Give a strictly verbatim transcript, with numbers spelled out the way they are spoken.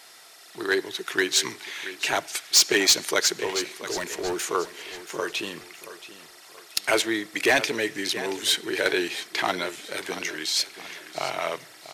we were able to create some cap space and flexibility going forward for, for our team. As we began to make these moves, we had a ton of, of injuries. Uh,